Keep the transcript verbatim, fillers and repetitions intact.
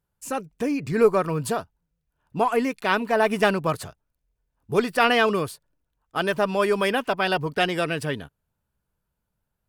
सधैँ ढिलो गर्नुहुन्छ! म अहिले कामका लागि जानुपर्छ! भोलि चाँडै आउनुहोस् अन्यथा म यो महिना तपाईँलाई भुक्तानी गर्ने छैन।